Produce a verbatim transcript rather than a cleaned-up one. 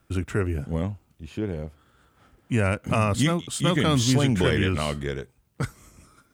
music trivia. Well, you should have. Yeah, uh, snow, you, snow you cones music trivia. It and I'll get it.